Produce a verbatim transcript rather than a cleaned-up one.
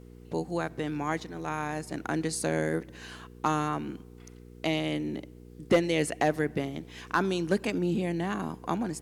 people who have been marginalized and underserved, um, and than there's ever been. I mean, look at me here now. I'm on a